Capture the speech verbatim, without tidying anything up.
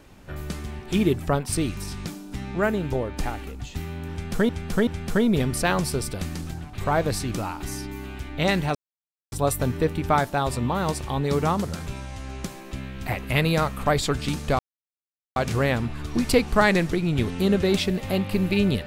heated front seats, running board package, pre pre premium sound system, privacy glass, and has less than fifty-five thousand miles on the odometer. At Antioch Chrysler Jeep Dodge Ram, we take pride in bringing you innovation and convenience.